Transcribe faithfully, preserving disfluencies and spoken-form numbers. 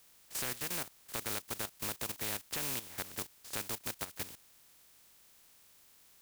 ꯁꯔꯖꯟꯅ ꯐꯒꯠꯂꯛꯄꯗ ꯃꯇꯝ ꯀꯌꯥ ꯆꯪꯅꯤ ꯍꯥꯏꯕꯗꯨ ꯁꯟꯗꯣꯛꯅ ꯇꯥꯛꯀꯅꯤ꯫